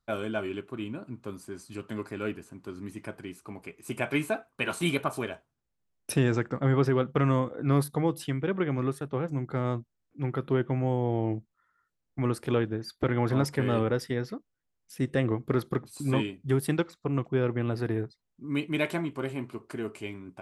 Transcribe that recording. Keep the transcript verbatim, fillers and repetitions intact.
lado del labio leporino, entonces yo tengo queloides, entonces mi cicatriz como que cicatriza, pero sigue para afuera. Sí, exacto. A mí me pasa igual, pero no, no es como siempre, porque digamos los tatuajes nunca, nunca tuve como, como los queloides, pero digamos en las Ok, quemaduras y eso, sí tengo, pero es porque no, sí. yo siento que es por no cuidar bien las heridas. Mi- mira que a mí, por ejemplo, creo que en